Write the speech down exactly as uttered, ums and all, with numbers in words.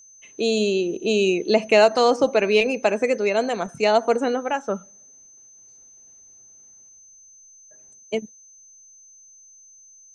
y, y les queda todo súper bien y parece que tuvieran demasiada fuerza en los brazos.